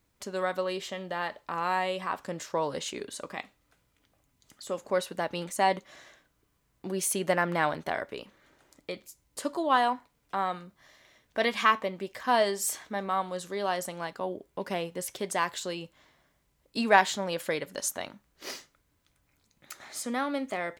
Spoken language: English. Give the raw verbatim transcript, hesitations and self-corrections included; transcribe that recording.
to the revelation that I have control issues. Okay. So, of course, with that being said, we see that I'm now in therapy. It took a while, um, but it happened because my mom was realizing, like, oh, okay, this kid's actually irrationally afraid of this thing. So now I'm in therapy.